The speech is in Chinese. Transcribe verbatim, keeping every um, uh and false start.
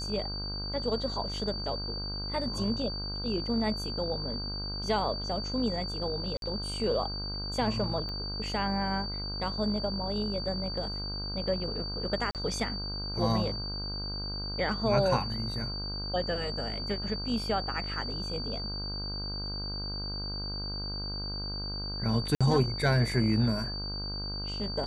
街，它主要就好吃的比较多。它的景点也就那几个，我们比较比较出名的那几个，我们也都去了，像什么玉山啊，然后那个毛爷爷的那个那个有有有个大头像，我们也，然后打卡了一下。对对对，这就是必须要打卡的一些点。然后最后一站是云南。是的。